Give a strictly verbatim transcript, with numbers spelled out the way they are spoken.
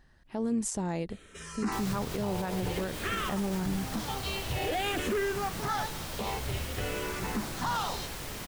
Helen sighed, thinking how ill that had worked with Emmeline.